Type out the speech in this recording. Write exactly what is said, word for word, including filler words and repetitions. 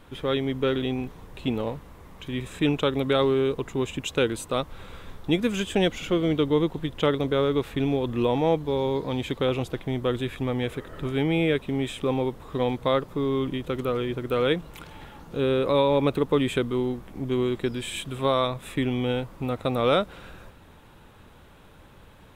Wysłali mi Berlin Kino, czyli film czarno-biały o czułości czterysta. Nigdy w życiu nie przyszłoby mi do głowy kupić czarno-białego filmu od Lomo, bo oni się kojarzą z takimi bardziej filmami efektowymi, jakimiś Lomo Chrome Purple i tak dalej, i tak dalej. O Metropolisie był, były kiedyś dwa filmy na kanale.